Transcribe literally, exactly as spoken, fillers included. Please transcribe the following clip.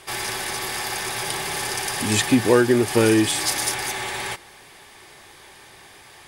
You just keep working the face.